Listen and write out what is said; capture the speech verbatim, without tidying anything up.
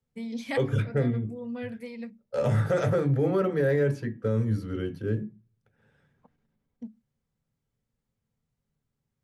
Değil O yani, o kadar. kadar da boomer değilim. Bu umarım ya, gerçekten yüz bir okey.